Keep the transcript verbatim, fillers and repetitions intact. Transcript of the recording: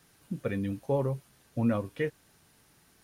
Comprende un coro, una orquesta.